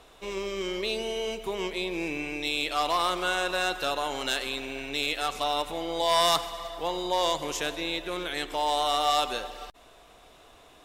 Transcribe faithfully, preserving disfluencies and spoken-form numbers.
منكم إني أرى ما لا ترون إني أخاف الله والله شديد العقاب